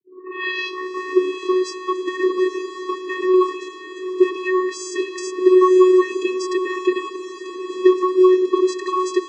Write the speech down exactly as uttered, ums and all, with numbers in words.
There are six rankings to back it up. Number one most cost-effective